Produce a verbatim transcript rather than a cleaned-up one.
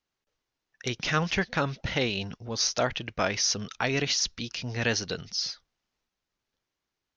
A counter-campaign was started by some Irish-speaking residents.